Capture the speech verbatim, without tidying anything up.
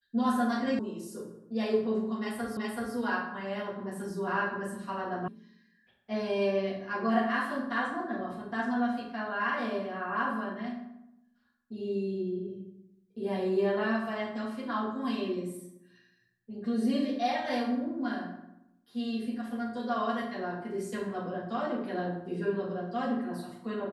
Nossa, não acredito nisso. E aí o povo começa a começa a zoar com ela, começa a zoar, começa a falar da mãe. É, agora, a fantasma não. A fantasma, ela fica lá, é a Ava, né? E, e aí ela vai até o final com eles. Inclusive, ela é uma que fica falando toda hora que ela cresceu no laboratório, que ela viveu em laboratório, que ela só ficou em